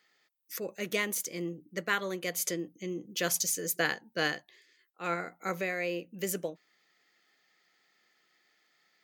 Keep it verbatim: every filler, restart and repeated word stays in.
for against in the battle against in, injustices that that are are very visible.